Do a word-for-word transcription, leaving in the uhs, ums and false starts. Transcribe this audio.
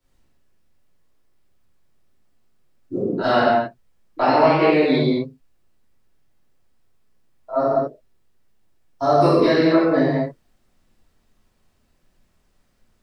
À, bạn hay chơi game gì? Ờ, ờ, tôi cũng chơi Liên Minh này.